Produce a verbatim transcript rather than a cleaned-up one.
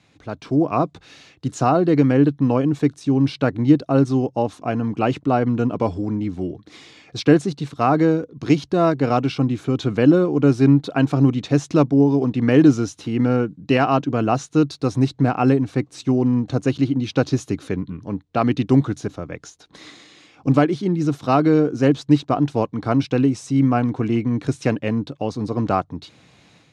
Plateau ab. Die Zahl der gemeldeten Neuinfektionen stagniert also auf einem gleichbleibenden, aber hohen Niveau. Es stellt sich die Frage, bricht da gerade schon die vierte Welle oder sind einfach nur die Testlabore und die Meldesysteme derart überlastet, dass nicht mehr alle Infektionen tatsächlich in die Statistik finden und damit die Dunkelziffer wächst? Und weil ich Ihnen diese Frage selbst nicht beantworten kann, stelle ich sie meinem Kollegen Christian End aus unserem Datenteam.